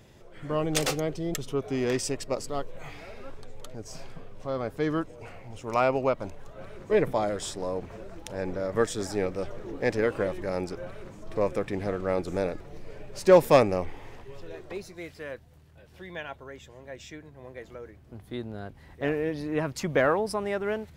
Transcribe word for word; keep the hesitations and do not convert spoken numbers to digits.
Browning nineteen nineteen, just with the A six buttstock. It's probably my favorite, most reliable weapon. Rate of fire is slow, and uh, versus you know the anti-aircraft guns at twelve, thirteen hundred rounds a minute. Still fun though. So that basically it's a, a three-man operation. One guy's shooting and one guy's loading. And feeding that. Yeah. And you have two barrels on the other end?